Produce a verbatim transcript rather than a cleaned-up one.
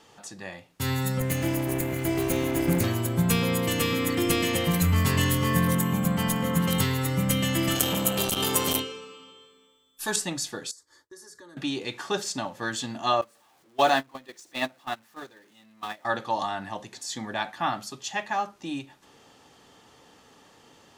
today. First things first, this is going to be a Cliff's Note version of what I'm going to expand upon further in my article on healthy consumer dot com. So check out the